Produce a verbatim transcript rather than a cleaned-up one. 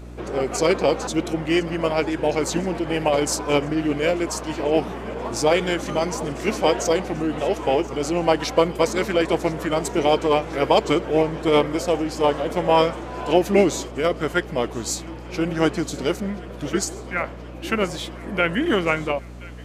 äh, Zeit hat. Es wird darum gehen, wie man halt eben auch als Jungunternehmer, als äh, Millionär letztlich auch seine Finanzen im Griff hat, sein Vermögen aufbaut. Und da sind wir mal gespannt, was er vielleicht auch von einem Finanzberater erwartet. Und ähm, deshalb würde ich sagen, einfach mal drauf los. Ja, perfekt, Markus. Schön, dich heute hier zu treffen. Du bist... Ja, schön, dass ich in deinem Video sein darf.